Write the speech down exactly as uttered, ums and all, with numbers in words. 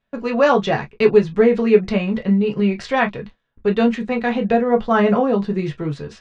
Perfectly well, Jack. It was bravely obtained and neatly extracted. But don't you think I had better apply an oil to these bruises?